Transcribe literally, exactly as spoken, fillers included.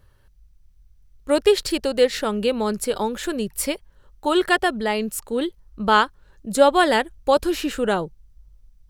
প্রতিষ্ঠিতদের সঙ্গে মঞ্চে অংশ নিচ্ছে কলকাতা ব্লাইণ্ড স্কুল বা জবলার পথশিশুরাও